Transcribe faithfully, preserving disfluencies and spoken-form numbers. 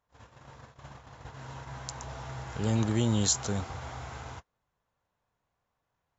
лингвинисты